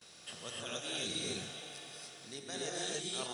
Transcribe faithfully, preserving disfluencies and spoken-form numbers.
والتعظيم لبلد